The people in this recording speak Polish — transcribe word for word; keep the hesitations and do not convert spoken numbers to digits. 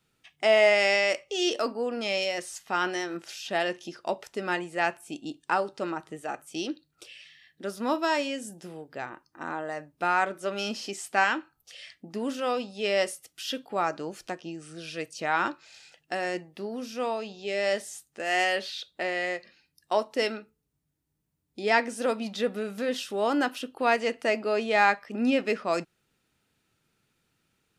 Eee, I ogólnie jest fanem wszelkich optymalizacji i automatyzacji. Rozmowa jest długa, ale bardzo mięsista. Dużo jest przykładów takich z życia. E, dużo jest też e, o tym, jak zrobić, żeby wyszło, na przykładzie tego, jak nie wychodzi.